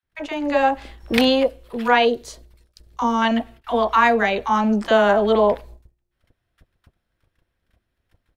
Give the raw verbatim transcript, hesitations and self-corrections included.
Jenga, we write on, well, I write on the little